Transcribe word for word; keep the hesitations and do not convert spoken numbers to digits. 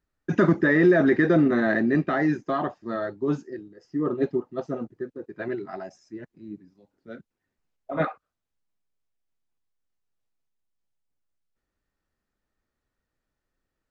انت كنت قايل لي قبل كده ان ان انت عايز تعرف جزء السيور نتورك مثلا بتبدا تتعمل على اساسيات ايه بالظبط، فاهم؟ انا.